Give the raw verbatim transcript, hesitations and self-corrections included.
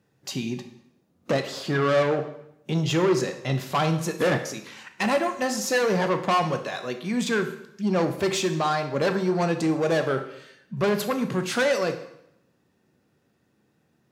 that Hero enjoys it and finds it yeah. sexy. And I don't necessarily have a problem with that. Like, use your, you know, fiction mind, whatever you want to do, whatever. But it's when you portray it like,